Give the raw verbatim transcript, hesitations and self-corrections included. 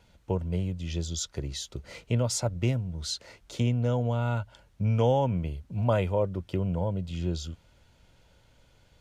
por meio de Jesus Cristo. E nós sabemos que não há nome maior do que o nome de Jesus.